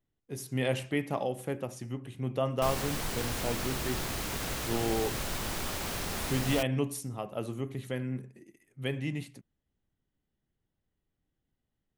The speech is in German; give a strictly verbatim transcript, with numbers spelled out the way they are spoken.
es mir erst später auffällt, dass sie wirklich nur dann da sind, wenn es halt wirklich so für die einen Nutzen hat. Also wirklich, wenn, wenn die nicht